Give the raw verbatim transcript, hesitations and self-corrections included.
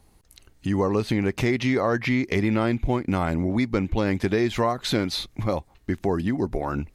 You are listening to K G R G eighty-nine point nine, where we've been playing today's rock since, well, before you were born.